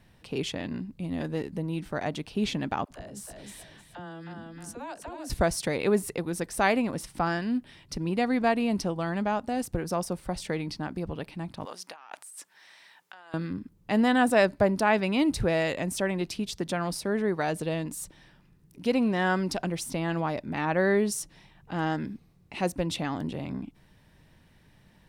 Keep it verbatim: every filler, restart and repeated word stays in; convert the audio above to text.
education, you know, the, the need for education about this. Um, um, so that, that was frustrating. It was, it was exciting. It was fun to meet everybody and to learn about this, but it was also frustrating to not be able to connect all those dots. Um, and then as I've been diving into it and starting to teach the general surgery residents, getting them to understand why it matters, um, has been challenging.